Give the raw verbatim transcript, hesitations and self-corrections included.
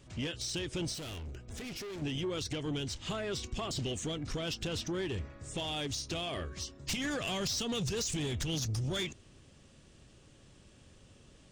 yet safe and sound, featuring the U S government's highest possible front crash test rating, five stars. Here are some of this vehicle's great